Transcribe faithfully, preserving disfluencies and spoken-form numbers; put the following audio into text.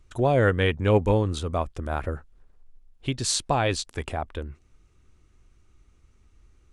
Squire made no bones about the matter. He despised the captain.